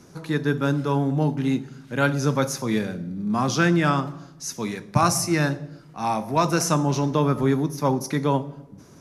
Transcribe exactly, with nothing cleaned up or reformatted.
kiedy będą mogli realizować swoje marzenia, swoje pasje, a władze samorządowe województwa łódzkiego